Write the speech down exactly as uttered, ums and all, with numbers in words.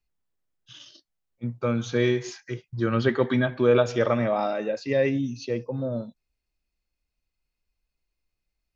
Entonces, eh, yo no sé qué opinas tú de la Sierra Nevada. Ya sí hay, sí hay como